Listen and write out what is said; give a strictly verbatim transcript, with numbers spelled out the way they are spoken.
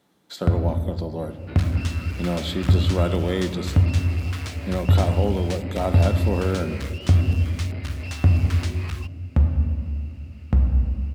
started walking with the Lord. You know, she just right away just, you know, caught hold of what God had for her. And